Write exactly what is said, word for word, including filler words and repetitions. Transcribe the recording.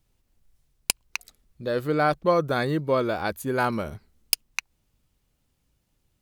Ɖevi la kpɔ dã yibɔ le ati la me.